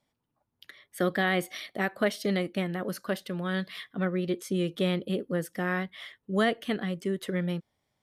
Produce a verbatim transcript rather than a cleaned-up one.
So, guys, that question again, that was question one. I'm gonna read it to you again. It was, God, what can I do to remain